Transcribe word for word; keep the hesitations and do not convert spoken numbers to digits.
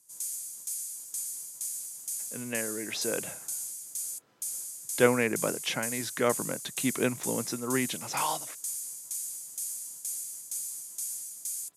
And the narrator said, donated by the Chinese government to keep influence in the region. I was like, oh, the